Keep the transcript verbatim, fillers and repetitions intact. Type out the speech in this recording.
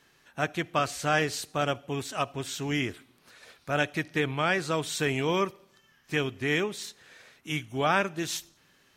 a que passais para a possuir, para que temais ao Senhor teu Deus e guardes